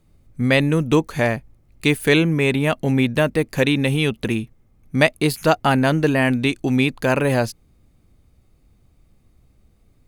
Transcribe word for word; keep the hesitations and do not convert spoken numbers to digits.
ਮੈਨੂੰ ਦੁੱਖ ਹੈ ਕਿ ਫ਼ਿਲਮ ਮੇਰੀਆਂ ਉਮੀਦਾਂ 'ਤੇ ਖਰੀ ਨਹੀਂ ਉਤਰੀ। ਮੈਂ ਇਸ ਦਾ ਆਨੰਦ ਲੈਣ ਦੀ ਉਮੀਦ ਕਰ ਰਿਹਾ ਸੀ।